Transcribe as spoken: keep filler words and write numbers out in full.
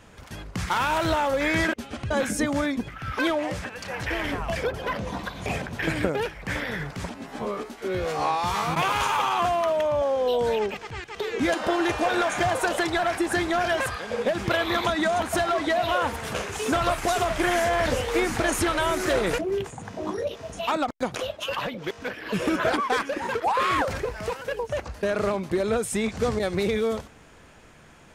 ¡A la virgen! Ese güey. ¡Oh! Y el público enloquece, señoras y señores. El premio mayor se lo lleva. No lo puedo creer. Impresionante. ¡A la mierda! ¡Ay, te rompió el hocico, mi amigo.